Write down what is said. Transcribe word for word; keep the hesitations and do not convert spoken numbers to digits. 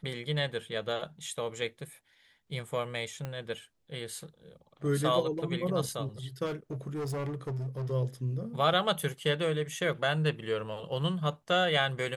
bilgi nedir ya da işte objective information nedir? E, s- e, Böyle bir sağlıklı alan bilgi var nasıl aslında, alınır? dijital okuryazarlık adı, adı altında. Var ama Türkiye'de öyle bir şey yok. Ben de biliyorum onu. Onun hatta yani bölüm